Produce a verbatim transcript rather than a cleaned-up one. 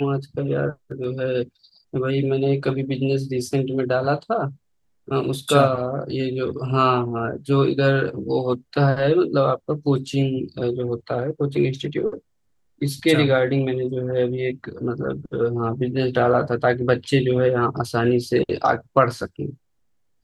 आजकल यार जो है, वही मैंने कभी बिजनेस रिसेंट में डाला था। अ, उसका अच्छा। ये जो, हाँ हाँ, जो इधर वो होता है, मतलब आपका कोचिंग जो होता है, कोचिंग इंस्टीट्यूट, इसके अच्छा। रिगार्डिंग मैंने जो है अभी एक मतलब अ, हाँ बिजनेस डाला था, ताकि बच्चे जो है यहाँ आसानी से आगे पढ़ सकें।